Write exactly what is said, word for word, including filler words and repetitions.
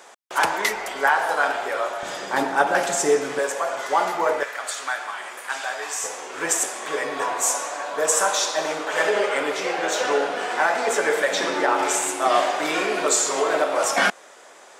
I'm really glad that I'm here, and I'd like to say that there's but one word that comes to my mind, and that is resplendence. There's such an incredible energy in this room, and I think it's a reflection of the artist's uh, being, her soul, and her personality.